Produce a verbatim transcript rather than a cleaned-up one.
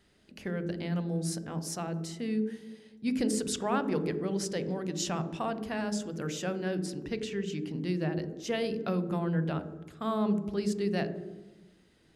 care of the animals outside too. You can subscribe. You'll get Real Estate Mortgage Shop podcast with our show notes and pictures. You can do that at j o garner dot com. Please do that